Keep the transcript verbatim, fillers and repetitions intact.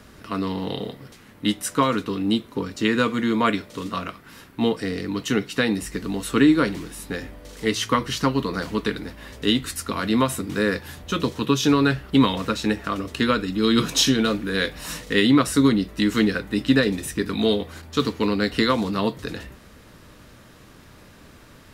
あのリッツ・カールトン、日光や ジェイダブリュー マリオットならも、えー、もちろん行きたいんですけども、それ以外にもですね、えー、宿泊したことないホテルね、えー、いくつかありますんで、ちょっと今年のね、今私ね、あの怪我で療養中なんで、えー、今すぐにっていうふうにはできないんですけども、ちょっとこのね怪我も治ってね、